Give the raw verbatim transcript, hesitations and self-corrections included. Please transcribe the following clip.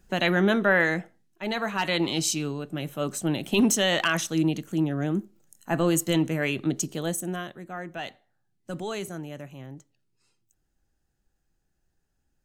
But I remember I never had an issue with my folks when it came to, Ashley, you need to clean your room. I've always been very meticulous in that regard. But the boys, on the other hand,